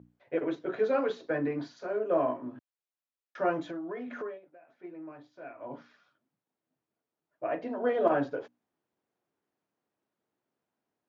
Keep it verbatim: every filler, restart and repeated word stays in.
It was because I was spending so long trying to recreate that feeling myself, but I didn't realize that